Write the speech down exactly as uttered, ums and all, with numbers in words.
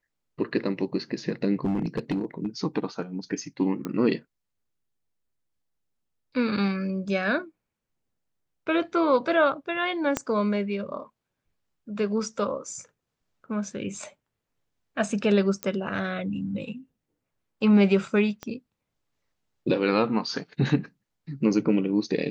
porque tampoco es que sea tan comunicativo con eso, pero sabemos que sí tuvo una novia. Mm, ya. Pero tú, pero, pero él no es como medio de gustos, ¿cómo se dice? Así que le gusta el anime y medio freaky. La verdad no sé, no sé cómo le guste a